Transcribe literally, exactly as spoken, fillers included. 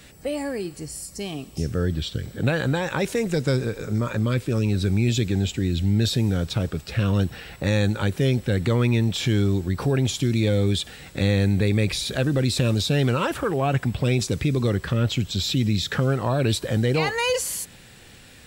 very distinct. Yeah, very distinct. And, that, and that, I think that the, my, my feeling is the music industry is missing that type of talent. And I think that going into recording studios and they make everybody sound the same. And I've heard a lot of complaints that people go to concerts to see these current artists and they don't... And they